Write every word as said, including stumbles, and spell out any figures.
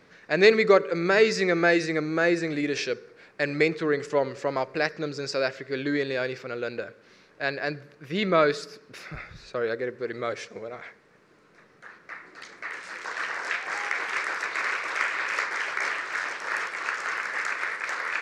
And then we got amazing, amazing, amazing leadership and mentoring from, from our platinums in South Africa, Louis and Leonie van der Linde. And, and the most, sorry, I get a bit emotional when I...